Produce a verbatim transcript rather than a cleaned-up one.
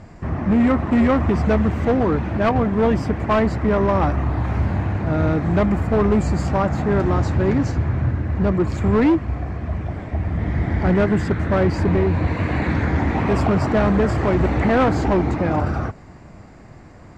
New York, New York is number four. That one really surprised me a lot. Uh, number four loosest slots here in Las Vegas. Number three, another surprise to me. This one's down this way, the Paris Hotel.